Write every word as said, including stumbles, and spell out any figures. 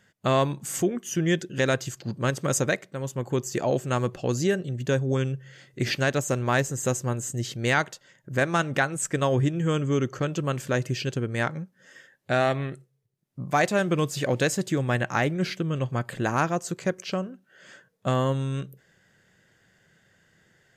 Ähm, funktioniert relativ gut. Manchmal ist er weg, da muss man kurz die Aufnahme pausieren, ihn wiederholen. Ich schneide das dann meistens, dass man es nicht merkt. Wenn man ganz genau hinhören würde, könnte man vielleicht die Schnitte bemerken. Ähm, weiterhin benutze ich Audacity, um meine eigene Stimme nochmal klarer zu capturen. Ähm,